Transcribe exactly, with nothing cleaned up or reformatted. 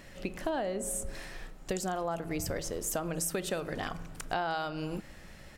because there's not a lot of resources. So I'm going to switch over now. Um,